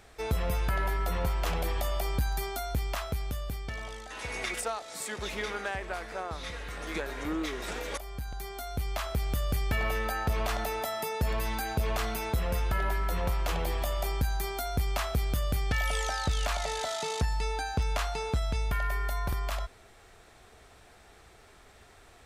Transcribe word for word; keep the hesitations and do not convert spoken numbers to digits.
What's up? Superhuman mag dot com. You guys rule.